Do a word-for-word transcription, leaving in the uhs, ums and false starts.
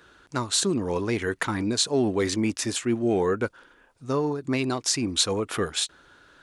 Now, sooner or later, kindness always meets its reward, though it may not seem so at first.